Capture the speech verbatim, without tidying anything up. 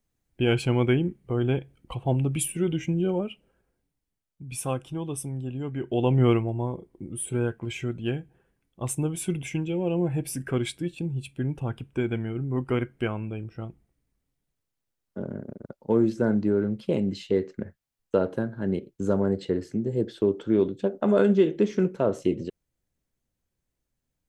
Bir aşamadayım. Böyle kafamda bir sürü düşünce var. Bir sakin olasım geliyor, bir olamıyorum ama süre yaklaşıyor diye. Aslında bir sürü düşünce var ama hepsi karıştığı için hiçbirini takipte edemiyorum. Böyle garip bir andayım şu an. Ee, O yüzden diyorum ki endişe etme. Zaten hani zaman içerisinde hepsi oturuyor olacak. Ama öncelikle şunu tavsiye edeceğim.